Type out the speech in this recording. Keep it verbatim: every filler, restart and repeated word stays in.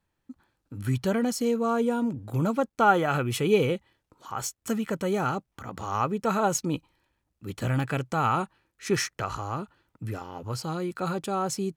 वितरणसेवायां गुणवत्तायाः विषये वास्तविकतया प्रभावितः अस्मि। वितरणकर्ता शिष्टः व्यावसायिकः च आसीत्।